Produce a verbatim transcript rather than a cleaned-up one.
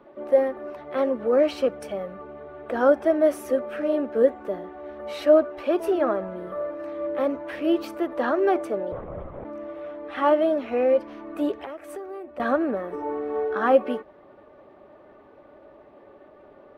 the, and worshipped him. Gautama, Supreme Buddha, showed pity on me and preached the Dhamma to me. Having heard the excellent Dhamma, I became